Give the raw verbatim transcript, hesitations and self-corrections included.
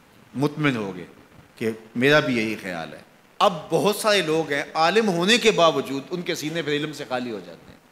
मुतमिन हो गए कि मेरा भी यही ख्याल है। अब बहुत सारे लोग हैं आलिम होने के बावजूद उनके सीने पर इल्म से खाली हो जाते हैं।